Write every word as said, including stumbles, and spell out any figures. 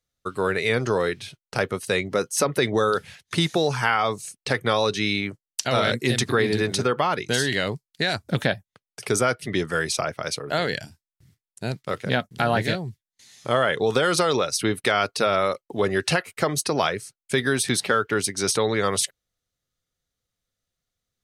or an Android type of thing, but something where people have technology oh, uh, and, integrated and, into their bodies. There you go. Yeah. Okay. Because that can be a very sci-fi sort of thing. Oh, yeah. That, okay. Yeah, I like it. All right. Well, there's our list. We've got uh, when your tech comes to life, figures whose characters exist only on a screen.